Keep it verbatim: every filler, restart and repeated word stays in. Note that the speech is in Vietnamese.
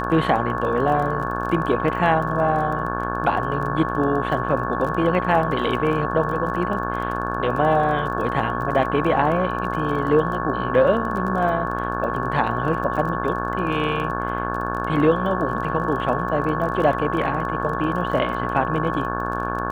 từ sáng đến tối là tìm kiếm khách hàng và bán dịch vụ sản phẩm của công ty cho khách hàng để lấy về hợp đồng cho công ty thôi. Nếu mà cuối tháng mà đạt ca pê i ấy, thì lương nó cũng đỡ, nhưng mà có những tháng hơi khó khăn một chút thì thì lương nó cũng thì không đủ sống, tại vì nó chưa đạt ca pê i thì công ty nó sẽ sẽ phạt mình đấy chị.